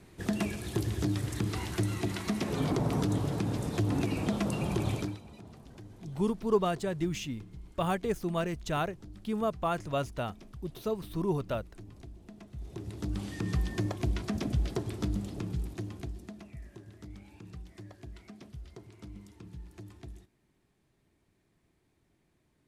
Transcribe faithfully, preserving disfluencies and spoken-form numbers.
गुरुपूरबाच्या दिवशी पहाटे सुमारे चार किंवा पाच वाजता उत्सव सुरू होतात.